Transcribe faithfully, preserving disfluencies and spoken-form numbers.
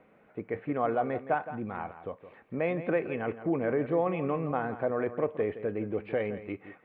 e che fino alla metà di marzo, mentre in alcune regioni non mancano le proteste dei docenti,